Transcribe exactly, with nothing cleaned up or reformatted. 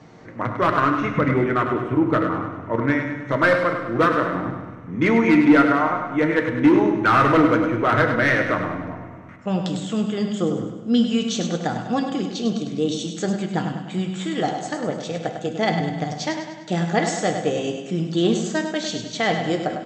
महत्वाकांक्षी परियोजना को शुरू करना और उन्हें समय पर पूरा करना न्यू इंडिया का यह एक न्यू नॉर्मल बन चुका है, मैं ऐसा मानता हूँ। 放弃松顿做民有全部党，我对经济联系证据党推出了सर्व क्षेत्र में दाचा क्या कर सकते हैं क्यों देश सर्व शिक्षा ये